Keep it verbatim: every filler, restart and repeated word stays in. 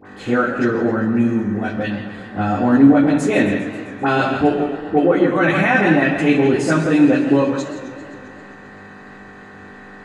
character or a new weapon uh, or a new weapon skin. Uh, but, but what you're going to have in that table is something that looks